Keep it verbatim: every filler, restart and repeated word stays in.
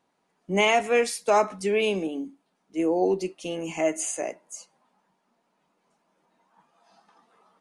"Never stop dreaming," the old king had said.